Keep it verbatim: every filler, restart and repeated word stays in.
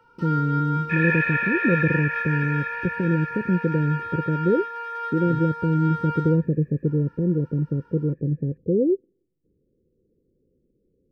Dan lalu dapatkan beberapa pesan WhatsApp yang sudah terkabul lima delapan satu dua satu satu delapan delapan satu delapan satu.